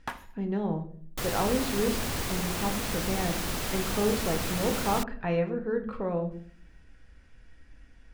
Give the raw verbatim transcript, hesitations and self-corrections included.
I know, but always roosts on the top of her bed, and crows like no cock I ever heard crow.